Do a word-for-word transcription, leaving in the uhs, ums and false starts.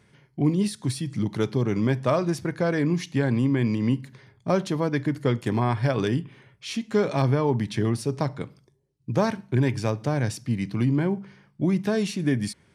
Un iscusit lucrător în metal despre care nu știa nimeni nimic altceva decât că îl chema Halley și că avea obiceiul să tacă. Dar, în exaltarea spiritului meu, uitai și de discuție.